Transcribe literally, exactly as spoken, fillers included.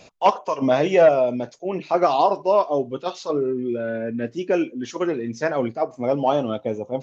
اكتر ما هي ما تكون حاجه عارضه او بتحصل آه، نتيجه لشغل الانسان او لتعبه في مجال معين وهكذا، فاهم؟